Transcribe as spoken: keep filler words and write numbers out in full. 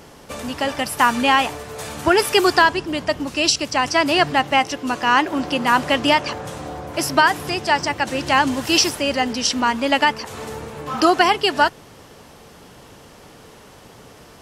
निकलकर सामने आया। पुलिस के मुताबिक मृतक मुकेश के चाचा ने अपना पैतृक मकान उनके नाम कर दिया था। इस बात से चाचा का बेटा मुकेश से रंजिश मानने लगा था। दोपहर के वक्त